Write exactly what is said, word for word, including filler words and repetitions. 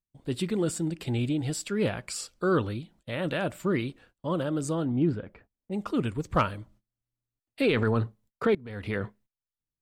that you can listen to Canadian History X early and ad-free on Amazon Music, included with Prime. Hey everyone, Craig Baird here.